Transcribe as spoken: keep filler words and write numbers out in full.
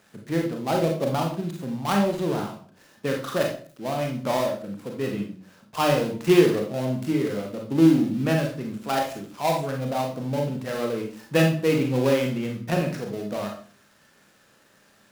appeared to light up the mountains for miles around, their crest lying dark and forbidding, piled tier upon tier of the blue, menacing flashes hovering about them momentarily, then fading away in the impenetrable dark.